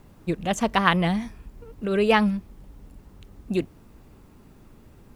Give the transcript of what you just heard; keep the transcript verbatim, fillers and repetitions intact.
หยุดราชการนะรู้หรือยังหยุด